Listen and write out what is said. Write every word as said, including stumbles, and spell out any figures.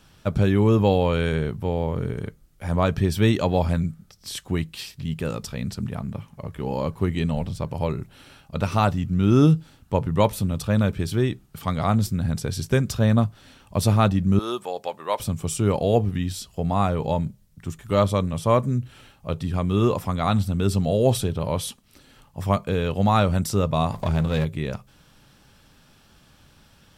en periode, hvor, øh, hvor øh, han var i P S V, og hvor han skulle ikke lige gad at træne som de andre, og, gjorde, og kunne ikke indordne sig på holdet. Og der har de et møde, Bobby Robson er træner i P S V, Frank Arnesen er hans assistenttræner, og så har de et møde, hvor Bobby Robson forsøger at overbevise Romario om, du skal gøre sådan og sådan, og de har møde, og Frank Arnesen er med som oversætter også. Og fra, øh, Romario, han sidder bare, og han reagerer.